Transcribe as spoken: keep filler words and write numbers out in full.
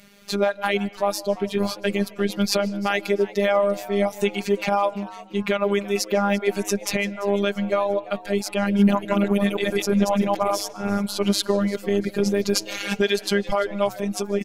to that eighty plus stoppages against Brisbane, so make it a dour affair. I think if you're Carlton, you're going to win this game. If it's a ten or eleven goal a piece game, you're not going to win it. If it's a ninety plus um, sort of scoring affair, because they're just they're just too potent offensively.